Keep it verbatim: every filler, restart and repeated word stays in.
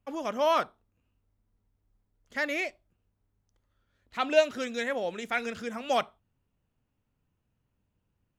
ต้องพูดขอโทษแค่นี้ทำเรื่องคืนเงินให้ผมรีฟันเงินคืนทั้งหมด